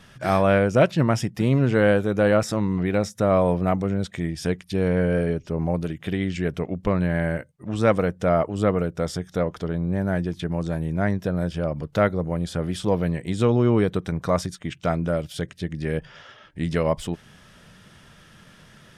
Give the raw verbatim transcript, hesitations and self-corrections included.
Ale začnem asi tým, že teda ja som vyrastal v náboženskej sekte, je to Modrý kríž, je to úplne uzavretá, uzavretá sekta, o ktorej nenájdete moc ani na internete alebo tak, lebo oni sa vyslovene izolujú. Je to ten klasický štandard v sekte, kde ide o absolútne